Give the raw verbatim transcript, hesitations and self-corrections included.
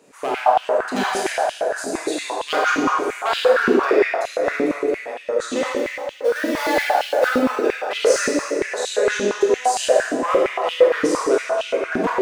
File or task tracks gives you a much more flexible way to make and manage changes. Basically, administration tools set one database collection.